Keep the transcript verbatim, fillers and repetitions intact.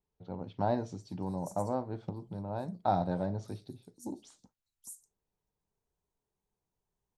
Aber ich meine, es ist die Donau. Aber wir versuchen den Rhein. Ah, der Rhein ist richtig. Ups.